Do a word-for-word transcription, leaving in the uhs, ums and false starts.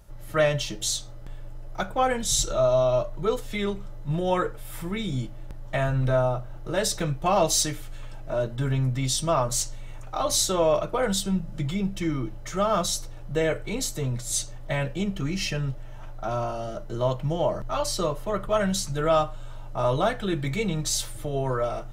friendships. Aquarians uh, will feel more free and uh, less compulsive uh, during these months. Also, Aquarians will begin to trust their instincts and intuition uh, a lot more. Also, for Aquarians, there are uh, likely beginnings for uh,